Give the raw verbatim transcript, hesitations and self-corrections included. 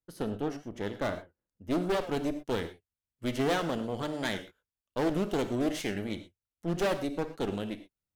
संतोष कुचेलकार, दिव्या प्रदीप पै, विजया मनमोहन नाईक, अवधूत रघुवीर शेणवी, पूजा दीपक करमली,